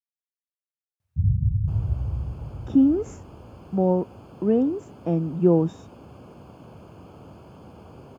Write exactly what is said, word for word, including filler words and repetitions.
King's Morries and Yeo's